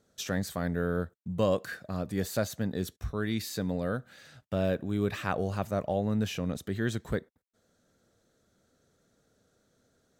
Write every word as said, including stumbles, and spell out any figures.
StrengthsFinder book. Uh, the assessment is pretty similar, but we would have we'll have that all in the show notes. But here's a quick